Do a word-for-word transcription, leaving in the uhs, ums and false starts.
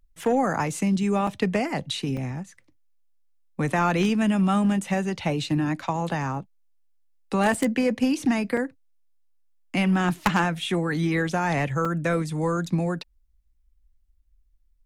"Before I send you off to bed?" she asked. Without even a moment's hesitation, I called out, "Blessed be a peacemaker." In my five short years, I had heard those words more times